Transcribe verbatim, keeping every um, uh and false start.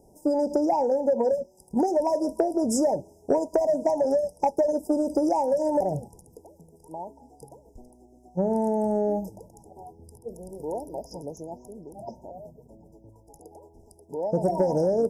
infinito e além, demorou? Mano, live todo dia, oito horas da manhã até o infinito e além, mano. Hum... Boa, nossa, mas ele afundou. Boa, recuperei,